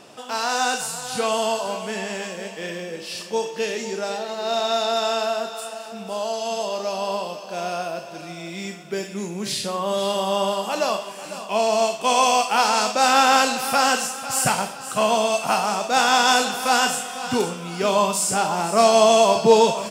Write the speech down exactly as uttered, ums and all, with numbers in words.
از جام عشق و غیرت ما را قدری بنوشان. حالا آقا ابوالفضل سقا ابوالفضل دنیا سراب و